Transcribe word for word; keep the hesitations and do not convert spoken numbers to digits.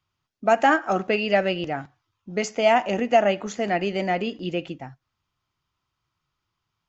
Bata aurpegira begira, bestea herritarra ikusten ari denari irekita.